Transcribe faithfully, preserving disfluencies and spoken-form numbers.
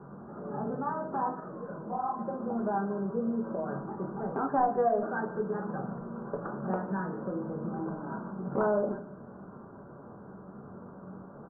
As a matter of fact, I'm thinking about, I'm going to give you cards to take. Okay, good. If I forget them that night, so you can hand them out. Right.